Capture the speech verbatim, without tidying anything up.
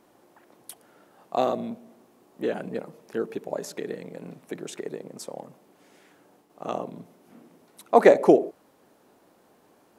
Um, yeah, and you know, here are people ice skating and figure skating and so on. Um, okay, cool.